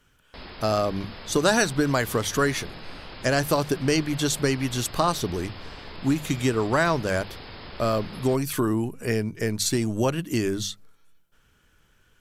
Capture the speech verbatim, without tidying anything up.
Um, so that has been my frustration. And I thought that maybe, just maybe, just possibly, we could get around that, uh, going through and, and seeing what it is